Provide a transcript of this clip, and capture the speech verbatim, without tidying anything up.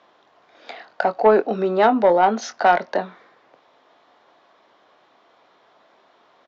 Какой у меня баланс карты?